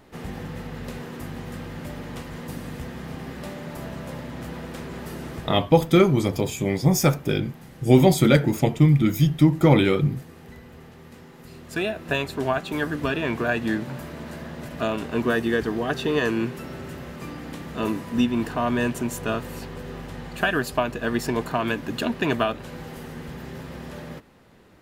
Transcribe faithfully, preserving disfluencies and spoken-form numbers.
Un porteur aux intentions incertaines revend ce lac au fantôme de Vito Corleone. So yeah, thanks for watching, everybody. I'm glad you, um, I'm glad you guys are watching and um, leaving comments and stuff. Try to respond to every single comment. The junk thing about